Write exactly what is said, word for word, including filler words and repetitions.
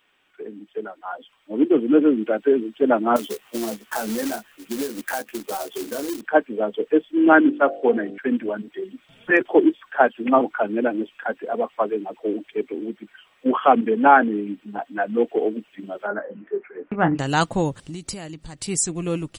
engitshela ngazo. Ngoba into zilezi ezintathu ezitshela ngazo ungazikhangela zibe izikhathi zazo, njalo izikhathi zazo esincane sakhona yi-twenty-one days. Sekho isikhathi nxa ukhangela ngesikhathi abafake ngakho ukhetho ukuthi uhambelane nalokho okudingakala emthethweni. Ibandla lakho lithe aliphathisi kulolu